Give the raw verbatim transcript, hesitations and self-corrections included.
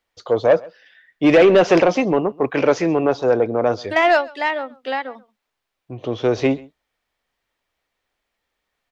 cosas, y de ahí nace el racismo, ¿no? Porque el racismo nace de la ignorancia. Claro, claro, claro. Entonces, sí.